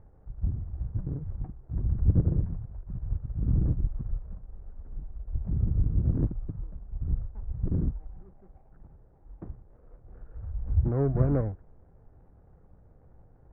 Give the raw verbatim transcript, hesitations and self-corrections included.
No, bueno.